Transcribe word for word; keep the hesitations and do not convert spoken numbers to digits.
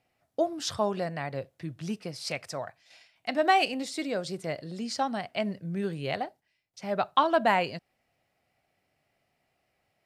Omscholen naar de publieke sector. En bij mij in de studio zitten Lisanne en Murielle. Ze hebben allebei een